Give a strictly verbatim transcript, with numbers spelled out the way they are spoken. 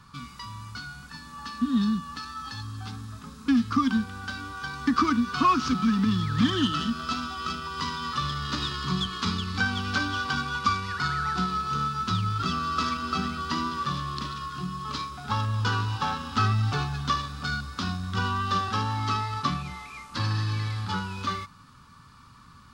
He... He couldn't... He couldn't possibly mean me.